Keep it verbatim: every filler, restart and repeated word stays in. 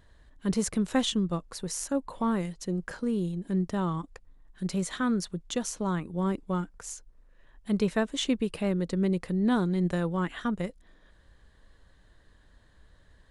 and his confession box was so quiet and clean and dark, and his hands were just like white wax. And if ever she became a Dominican nun in their white habit,